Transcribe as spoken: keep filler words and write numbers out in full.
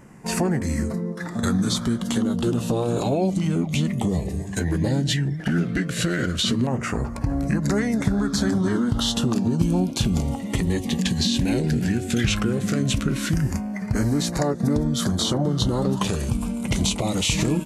It's funny to you, and this bit can identify all the herbs that grow and reminds you you're a big fan of cilantro. Your brain can retain lyrics to a really old tune connected to the smell of your first girlfriend's perfume. And this part knows when someone's not okay. It can spot a stroke